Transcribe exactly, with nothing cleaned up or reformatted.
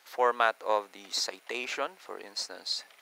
format of the citation. For instance,